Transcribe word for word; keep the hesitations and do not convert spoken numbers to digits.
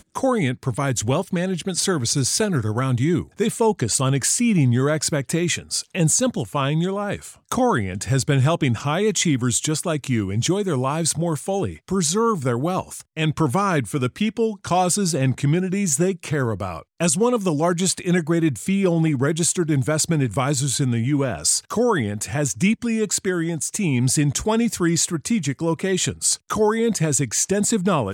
Corient provides wealth management services centered around you. They focus on exceeding your expectations and simplifying your life. Corient has been helping high achievers just like you enjoy their lives more fully, preserve their wealth, and provide for the people, causes, and communities they care about. As one of the largest integrated fee-only registered investment advisors in the U S, Corient has deeply experienced teams in twenty-three strategic locations. Corient has extensive knowledge